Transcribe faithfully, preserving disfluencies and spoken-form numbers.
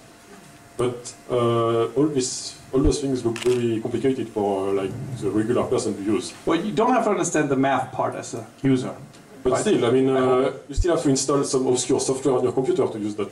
But uh, all this, all those things look really complicated for uh, like the regular person to use. Well, you don't have to understand the math part as a user. But right? still, I mean, uh, you still have to install some obscure software on your computer to use that.